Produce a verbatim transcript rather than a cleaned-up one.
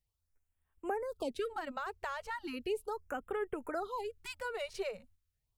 મને કચુંબરમાં તાજા લેટીસનો કકરો ટુકડો હોય તે ગમે છે.